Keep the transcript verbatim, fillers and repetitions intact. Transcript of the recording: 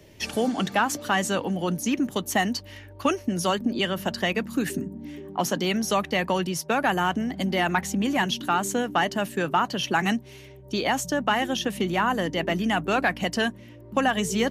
Strom- und Gaspreise um rund sieben Prozent. Kunden sollten ihre Verträge prüfen. Außerdem sorgt der Goldies Burgerladen in der Maximilianstraße weiter für Warteschlangen. Die erste bayerische Filiale der Berliner Burgerkette polarisiert